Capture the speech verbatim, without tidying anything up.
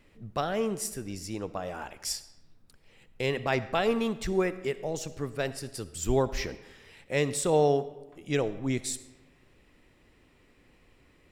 binds to these xenobiotics. And by binding to it, it also prevents its absorption. And so, you know, we expect